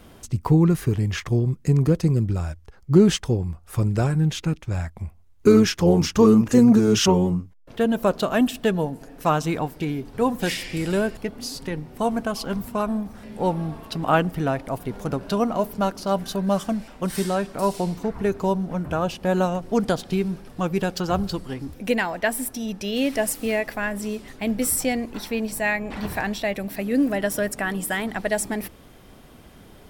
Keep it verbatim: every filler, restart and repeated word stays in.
Die Kohle für den Strom in Göttingen bleibt. Göstrom von deinen Stadtwerken. Östrom strömt in Göschon. Jennifer, zur Einstimmung quasi auf die Domfestspiele gibt es den Vormittagsempfang, um zum einen vielleicht auf die Produktion aufmerksam zu machen und vielleicht auch um Publikum und Darsteller und das Team mal wieder zusammenzubringen. Genau, das ist die Idee, dass wir quasi ein bisschen, ich will nicht sagen, die Veranstaltung verjüngen, weil das soll es gar nicht sein, aber dass man